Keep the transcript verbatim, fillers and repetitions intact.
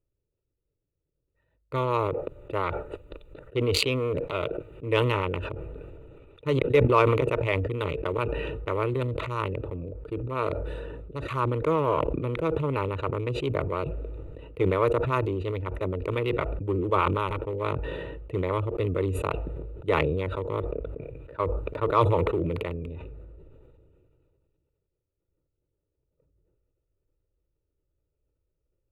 ก็จาก finishing เอ่อ เนื้องานน่ะครับ ถ้า ย เรียบร้อยมันก็จะแพงขึ้นหน่อย แต่ว่า แต่ว่าเรื่องผ้าเนี่ยผมคิดว่าราคามันก็ มันก็เท่านั้นน่ะครับ มันไม่ใช่แบบว่า ถึงแม้ว่าจะผ้าดี ใช่ไหมครับ แต่มันก็ไม่ได้แบบหวือหวามาก เพราะว่าถึงแม้ว่าเขาเป็นบริษัทใหญ่ เงี้ย เขาก็ เขา เขาก็เอาของถูกเหมือนกันไง